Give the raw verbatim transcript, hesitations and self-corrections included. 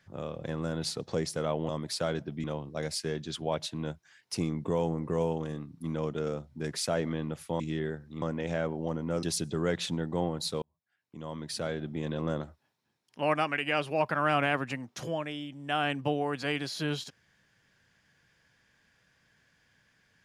Uh, Atlanta's a place that I want. I'm excited to be, you know, like I said, just watching the team grow and grow, and, you know, the the excitement, the fun here, you know, and they have one another, just the direction they're going. So, you know, I'm excited to be in Atlanta. Lord, not many guys walking around averaging twenty-nine boards, eight assists.